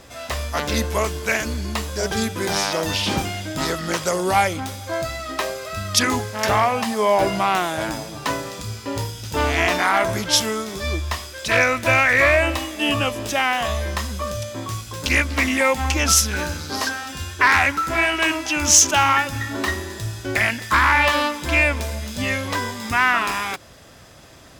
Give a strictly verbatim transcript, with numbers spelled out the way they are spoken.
Deeper than the deepest ocean, give me the right to call you all mine, and I'll be true till the ending of time. Give me your kisses, I'm willing to start, and I'll give you mine.